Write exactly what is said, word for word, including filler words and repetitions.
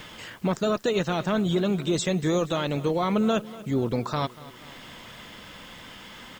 Maslahatda esatan ýylyň geçen dört aýynyň dowamynda ýurdun ka